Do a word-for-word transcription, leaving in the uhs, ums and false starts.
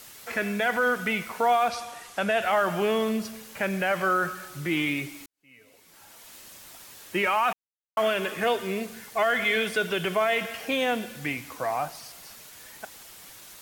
can never be crossed and that our wounds can never be healed. The author Alan Hilton argues that the divide can be crossed.